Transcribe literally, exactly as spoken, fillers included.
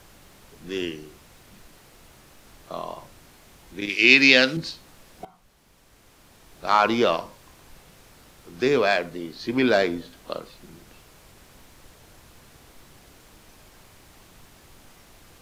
the uh, the Aryans, the Arya, they were the civilized persons.